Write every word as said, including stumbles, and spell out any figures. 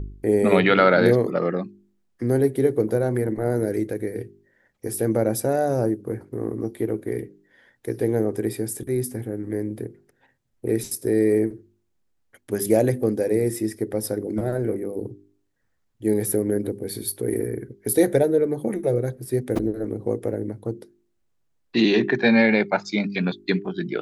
No, Eh, yo le agradezco, la no, verdad. no le quiero contar a mi hermana ahorita que, que está embarazada y pues no, no quiero que, que tenga noticias tristes realmente. Este, pues ya les contaré si es que pasa algo malo. Yo, yo en este momento pues estoy, eh, estoy esperando lo mejor, la verdad es que estoy esperando lo mejor para mi mascota. Sí, hay que tener eh, paciencia en los tiempos de Dios.